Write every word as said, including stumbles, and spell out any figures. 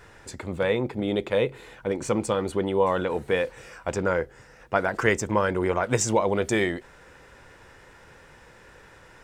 to convey and communicate. I think sometimes when you are a little bit, I don't know, like that creative mind, or you're like, this is what I want to do,